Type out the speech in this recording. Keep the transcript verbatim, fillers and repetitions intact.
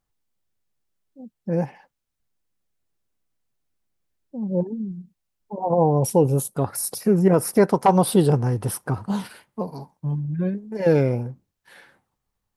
え、うん、ああ、そうですか。スケ、いや、スケート楽しいじゃないですか。あうんええ、